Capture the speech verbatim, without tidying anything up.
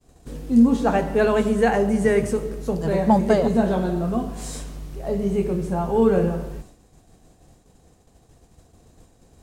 Une mouche l'arrête. Puis alors elle disait, elle disait avec son, son avec père, mon père, cousin germain de maman, elle disait comme ça, oh là là.